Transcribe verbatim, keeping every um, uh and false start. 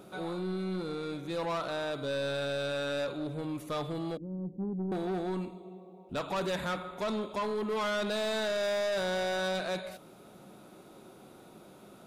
أنذر آباؤهم فهم غافلون لقد حق القول على أكثر